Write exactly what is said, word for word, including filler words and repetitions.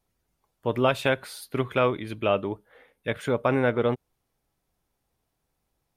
"Podlasiak struchlał i zbladł, jak przyłapany na gorącym